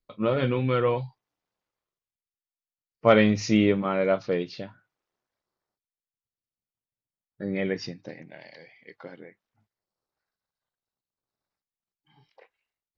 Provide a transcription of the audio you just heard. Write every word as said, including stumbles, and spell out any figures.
nueve números por encima de la fecha en el ochenta y nueve, es correcto.